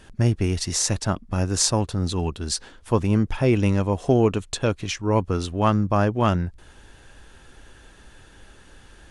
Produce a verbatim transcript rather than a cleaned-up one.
Maybe it is set up by the Sultan's orders for the impaling of a horde of Turkish robbers one by one.